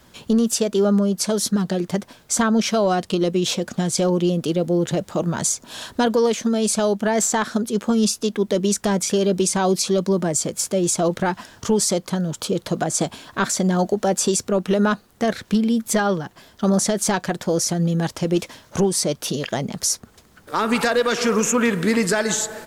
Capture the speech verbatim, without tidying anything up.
ინიციატივა მოიცავს მაგალითად სამუშაო ადგილების შექმნაზე ორიენტირებულ რეფორმას. მარგველაშვილმა ისაუბრა სახელმწიფო ინსტიტუტების გაძლიერების აუცილებლობაზეც და ისაუბრა რუსეთთან ურთიერთობაზე. ახსენა ოკუპაციის პრობლემა და რბილი ძალა, რომელსაც საქართველოსთან მიმართებით რუსეთი იყენებს. ამ ვითარებაში რუსული რბილი ძალის